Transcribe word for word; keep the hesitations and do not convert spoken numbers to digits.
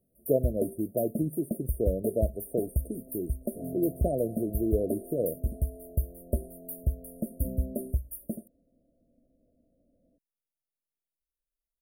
dominated by Peter's concern about the false teachers who were challenging the early church.